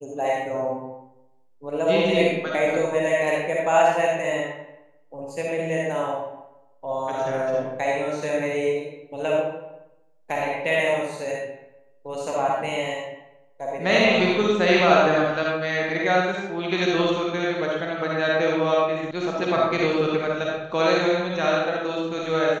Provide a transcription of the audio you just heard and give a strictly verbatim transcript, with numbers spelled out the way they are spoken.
Reply दो, मतलब जी जी मुझे कई तो मेरे घर के पास रहते हैं, उनसे मिल लेता हूँ। और अच्छा अच्छा। कईयों से मेरी मतलब कनेक्टेड है उससे, वो सब आते हैं कभी नहीं नहीं, बिल्कुल सही बात है। कभार। मतलब मैं मेरे ख्याल से स्कूल के जो दोस्त होते हैं जो बचपन में बन जाते हैं वो आपके जो सबसे पक्के दोस्त होते हैं। मतलब कॉलेज वॉलेज में ज्यादातर दोस्त तो जो है